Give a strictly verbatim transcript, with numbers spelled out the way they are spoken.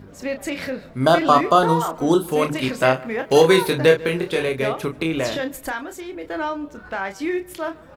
wird sicher मैं viele Leute पापा ਨੂੰ haben und school es wird phone sicher ਕੀਤਾ, sehr gemütlich ਉਹ ਵੀ werden. ਸਿੱਧੇ ਪਿੰਡ ਚਲੇ ਗਏ Ja, ਛੁੱਟੀ es ist ਲੈਣ। schön zusammen sein miteinander und eins jützeln.